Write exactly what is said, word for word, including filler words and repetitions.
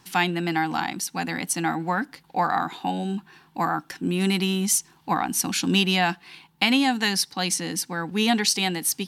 find them in our lives, whether it's in our work or our home or our communities or on social media, any of those places where we understand that speaking